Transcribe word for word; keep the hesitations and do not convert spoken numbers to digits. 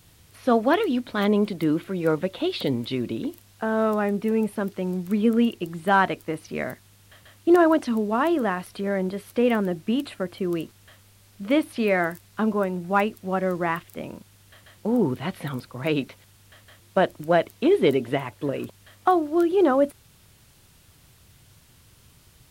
So what are you planning to do for your vacation, Judy? Oh, I'm doing something really exotic this year. You know, I went to Hawaii last year and just stayed on the beach for two weeks. This year, I'm going whitewater rafting. Ooh, that sounds great. But what is it exactly? Oh, well, you know, it's